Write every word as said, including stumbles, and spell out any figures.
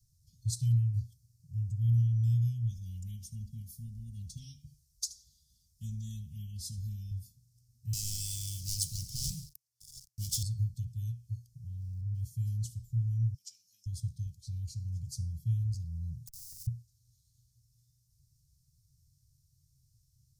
the standard Arduino Mega with a Ramps one point four board on top. And then I also have a Raspberry Pi, which isn't hooked up yet. Um, my fans for cooling, which I don't have those hooked up because I actually want to get some new fans. I don't know.